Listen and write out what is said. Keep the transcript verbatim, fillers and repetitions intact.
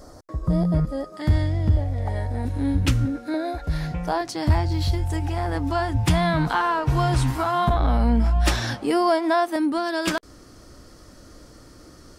Thought you had your shit together, but damn, I was wrong. You were nothing but a